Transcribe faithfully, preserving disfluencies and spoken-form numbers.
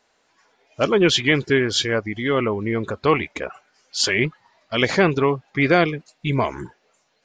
Al año siguiente se adhirió a la Unión Católica C. Alejandro Pidal y Mons.